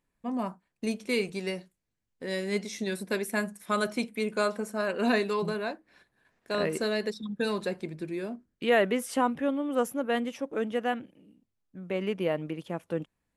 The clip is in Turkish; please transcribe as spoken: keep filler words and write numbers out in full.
Ama ligle ilgili e, ne düşünüyorsun? Tabii sen fanatik bir Galatasaraylı olarak Ay, Galatasaray'da şampiyon olacak gibi duruyor. ya biz şampiyonluğumuz aslında bence çok önceden belliydi, yani bir iki hafta önce.